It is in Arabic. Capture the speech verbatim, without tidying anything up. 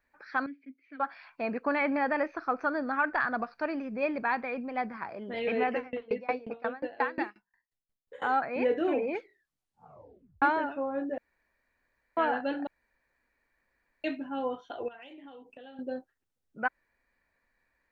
خمس ست سبع، يعني بيكون عيد ميلادها لسه خلصان النهارده، انا بختار الهديه اللي بعد عيد ميلادها، ال- عيد ايوه يا ميلادها اللي كملت. جاي اللي كمان سنه. اه، ايه يا بتقولي دوب ايه؟ جيت اه، الحوار ده على هو بال ما اجيبها وخ... وعينها والكلام ده.